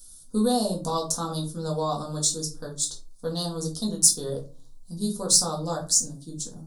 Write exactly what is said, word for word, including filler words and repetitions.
"Hooray!" bawled Tommy from the wall on which he was perched, for Nan was a kindred spirit, and he foresaw larks in the future.